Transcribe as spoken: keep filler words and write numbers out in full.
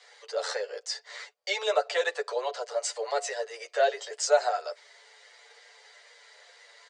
אחרת. אם למקד את עקרונות הטרנספורמציה הדיגיטלית לצה"ל,